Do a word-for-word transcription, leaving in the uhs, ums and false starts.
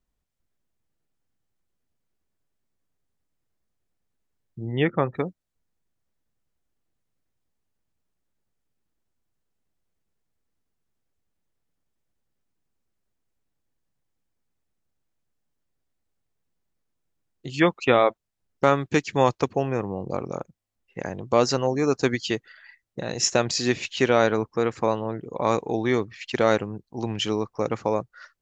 Niye kanka? Yok ya, ben pek muhatap olmuyorum onlarla. Yani bazen oluyor da tabii ki, yani istemsizce fikir ayrılıkları falan ol- a- oluyor. Fikir ayrımcılıkları falan.